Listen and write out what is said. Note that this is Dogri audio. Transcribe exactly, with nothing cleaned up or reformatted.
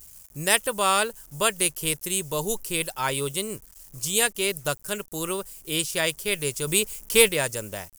नैट्टबाल बड्डे खेतरी बहु-खेढ आयोजन जि'यां के दक्खन-पूर्व एशियाई खेढें च बी खेढेआ जंदा ऐ।